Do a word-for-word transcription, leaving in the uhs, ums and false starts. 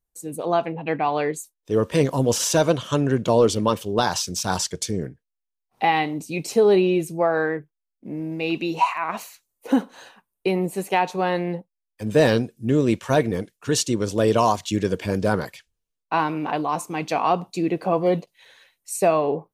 is eleven hundred dollars. They were paying almost seven hundred dollars a month less in Saskatoon. And utilities were maybe half in Saskatchewan. And then, newly pregnant, Christy was laid off due to the pandemic. Um, I lost my job due to COVID. So